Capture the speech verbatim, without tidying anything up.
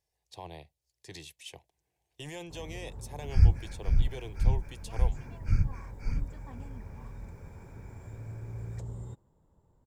전해 드리십시오. 임현정의 사랑은 봄비처럼 이별은 겨울비처럼